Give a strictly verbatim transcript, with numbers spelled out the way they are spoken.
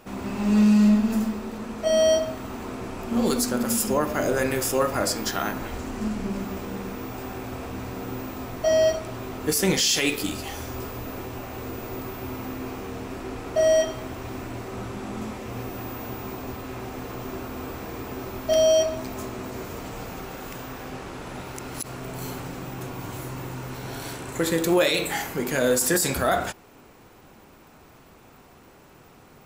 Oh, it's got the floor pa the new floor passing chime. This thing is shaky. Of course, you have to wait because ThyssenKrupp